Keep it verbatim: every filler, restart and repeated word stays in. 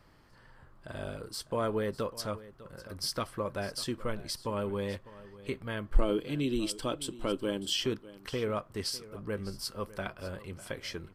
uh, Spyware Doctor and stuff like that, Super Anti-Spyware, Hitman Pro, any of these types of programs should clear up this remnants of that uh, infection.